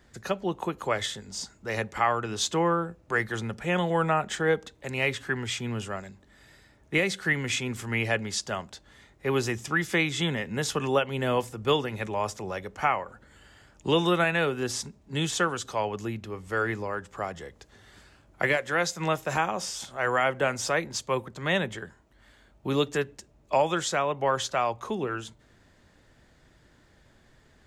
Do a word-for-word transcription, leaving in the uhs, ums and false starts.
A couple of quick questions. They had power to the store, breakers in the panel were not tripped, and the ice cream machine was running. The ice cream machine for me had me stumped. It was a three-phase unit, and this would have let me know if the building had lost a leg of power. Little did I know this new service call would lead to a very large project. I got dressed and left the house. I arrived on site and spoke with the manager. We looked at all their salad bar style coolers.